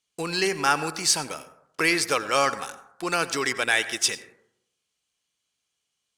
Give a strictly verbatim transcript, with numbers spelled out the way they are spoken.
उनले मामुतीसँग प्रेज द लर्डमा पुनः जोडी बनाएकी छिन्।